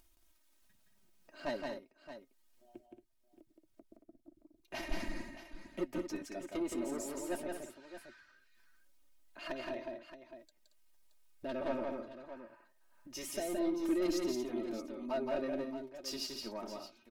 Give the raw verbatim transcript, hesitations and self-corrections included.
はいはいはい。え、どっちですか？テニスの大杉が先。はいはいはいはいはい。なるほどなるほど。実際にプレイしてみると漫画で知識は